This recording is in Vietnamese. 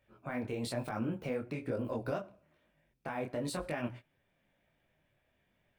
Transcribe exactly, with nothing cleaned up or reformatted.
hoàn thiện sản phẩm theo tiêu chuẩn ô cốp. Tại tỉnh Sóc Trăng,